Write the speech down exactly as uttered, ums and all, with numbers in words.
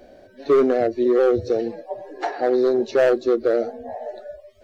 doing the years, and I was in charge of the